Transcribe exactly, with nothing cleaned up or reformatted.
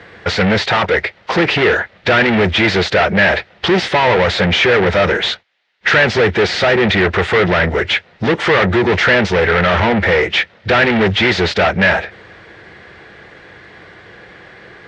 in this topic, click here, dining with jesus dot net. Please follow us and share with others. Translate this site into your preferred language. Look for our Google Translator in our homepage, dining with jesus dot net.